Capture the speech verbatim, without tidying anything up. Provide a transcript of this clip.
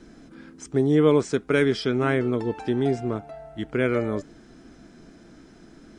Smenjivalo se previše naivnog optimizma i preranog